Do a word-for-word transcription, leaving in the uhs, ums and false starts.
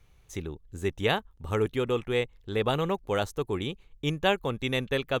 ছিলো যেতিয়া ভাৰতীয় দলটোৱে লেবাননক পৰাস্ত কৰি ইণ্টাৰকণ্টিনেণ্টেল কাপ